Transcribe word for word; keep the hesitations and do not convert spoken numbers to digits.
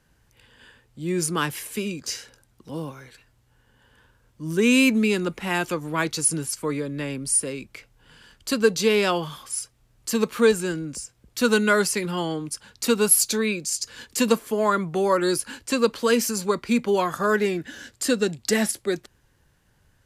Use my feet, Lord. Lead me in the path of righteousness for your name's sake. To the jails, to the prisons, to the nursing homes, to the streets, to the foreign borders, to the places where people are hurting, to the desperate.